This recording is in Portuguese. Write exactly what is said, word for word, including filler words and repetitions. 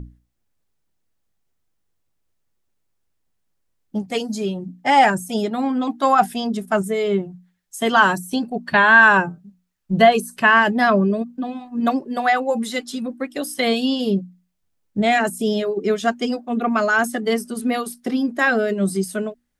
Entendi. É, assim, eu não, não tô a fim de fazer, sei lá, cinco k dez k não, não, não, não, não é o objetivo, porque eu sei, né, assim, eu, eu já tenho condromalácia desde os meus trinta anos, isso não.